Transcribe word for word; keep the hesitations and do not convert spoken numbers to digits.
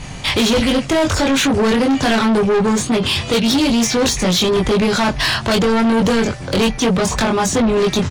Жергілікті атқарушы орган Қарағанды облысының табиғи ресурстар және табиғат пайдалануды реттеу басқармасы мемлекеттік